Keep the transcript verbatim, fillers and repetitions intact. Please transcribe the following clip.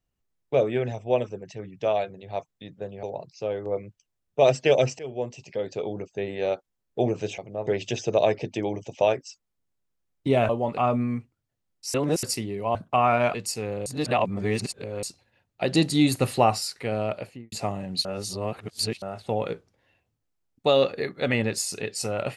well, you only have one of them until you die, and then you have then you have one. So, um, but I still I still wanted to go to all of the uh, all of the Travanagris just so that I could do all of the fights. Yeah, I want um similar to you. I I it's uh, uh, I did use the flask uh, a few times as uh, I thought it. Well, it, I mean, it's it's a